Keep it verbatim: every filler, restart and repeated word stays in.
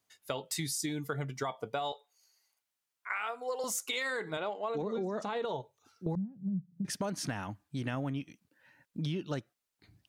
felt too soon for him to drop the belt. I'm a little scared, and I don't want to lose the title. We're six months now, you know, when you, you like,